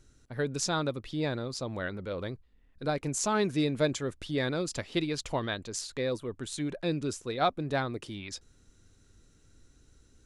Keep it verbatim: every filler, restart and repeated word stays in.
I heard the sound of a piano somewhere in the building, and I consigned the inventor of pianos to hideous torment as scales were pursued endlessly up and down the keys.